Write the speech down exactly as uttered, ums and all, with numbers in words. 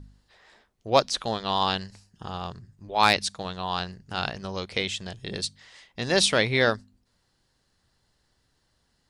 what's going on, um, why it's going on uh, in the location that it is. And this right here